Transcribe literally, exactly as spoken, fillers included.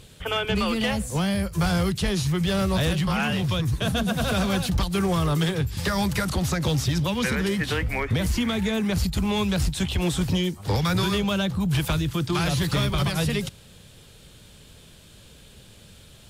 Dans M M A, ok? Ouais, bah ok, je veux bien un entraînement. Du coup, mon pote. Ah ouais, tu pars de loin là, mais quarante-quatre contre cinquante-six. Bravo Cédric. Cédric merci ma gueule, merci tout le monde, merci de ceux qui m'ont soutenu. Romano, donnez-moi la coupe, je vais faire des photos. Ah, là, je vais quand même remercier les